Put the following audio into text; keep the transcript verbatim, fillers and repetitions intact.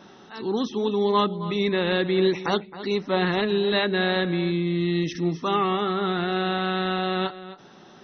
رسل ربنا بالحق فهل لنا من شفعاء